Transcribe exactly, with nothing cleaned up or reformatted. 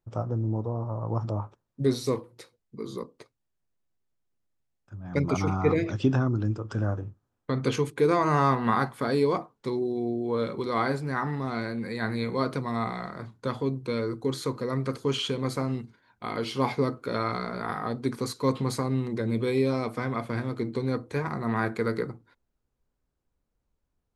اتعلم الموضوع واحدة واحدة. بالظبط بالظبط. تمام، فانت شوف انا كده اكيد هعمل اللي انت قلت لي عليه. فانت شوف كده وانا معاك في اي وقت و... ولو عايزني يا عم، يعني وقت ما تاخد الكورس والكلام ده تخش مثلا اشرح لك، آه، اديك تاسكات مثلا جانبية، فاهم، افهمك الدنيا بتاع، انا معاك كده كده.